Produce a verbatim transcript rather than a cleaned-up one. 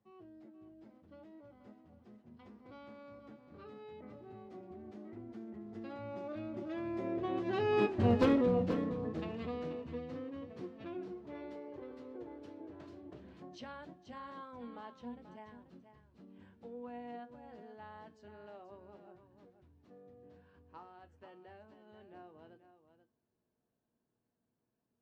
Chinatown, my Chinatown, where the lights are low, hearts that know no other.